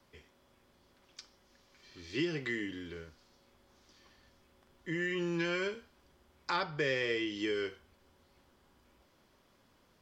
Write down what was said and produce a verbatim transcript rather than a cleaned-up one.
virgule, une abeille,